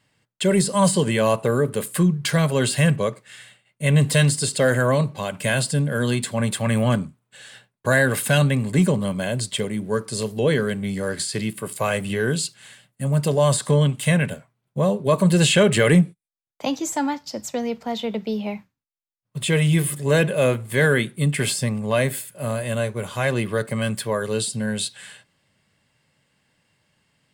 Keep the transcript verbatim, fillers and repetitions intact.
Jody's also the author of the Food Traveler's Handbook and intends to start her own podcast in early twenty twenty-one. Prior to founding Legal Nomads, Jody worked as a lawyer in New York City for five years and went to law school in Canada. Well, welcome to the show, Jody. Thank you so much. It's really a pleasure to be here. Well, Jody, you've led a very interesting life, uh, and I would highly recommend to our listeners